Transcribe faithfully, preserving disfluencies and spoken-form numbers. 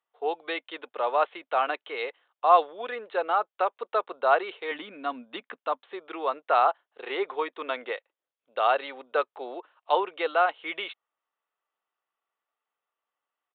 ಹೋಗ್ಬೇಕಿದ್ ಪ್ರವಾಸಿ ತಾಣಕ್ಕೆ ಆ ಊರಿನ್ ಜನ ತಪ್ ತಪ್ ದಾರಿ ಹೇಳಿ ನಮ್ ದಿಕ್ಕ್ ತಪ್ಸಿದ್ರು ಅಂತ ರೇಗ್ ಹೋಯ್ತು ನಂಗೆ. ದಾರಿ ಉದ್ದಕ್ಕೂ ಅವ್ರ್ಗೆಲ್ಲ ಹಿಡಿ